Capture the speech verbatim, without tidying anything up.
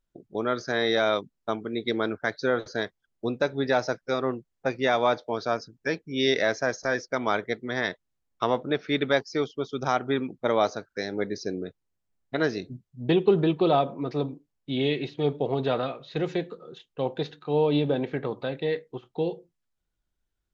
Owners हैं या company के मैन्युफैक्चरर्स हैं, उन तक भी जा सकते हैं और उन तक ये आवाज पहुंचा सकते हैं कि ये ऐसा ऐसा इसका मार्केट में है। हम अपने फीडबैक से उसमें सुधार भी करवा सकते हैं मेडिसिन में, है ना जी। बिल्कुल बिल्कुल। आप मतलब ये इसमें पहुंच ज्यादा, सिर्फ एक स्टॉकिस्ट को ये बेनिफिट होता है कि उसको